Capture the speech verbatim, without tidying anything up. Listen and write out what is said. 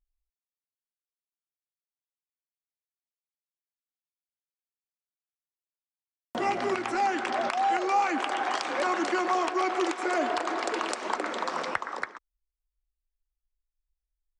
Run through the tape in life. Never give up. Run through the tape.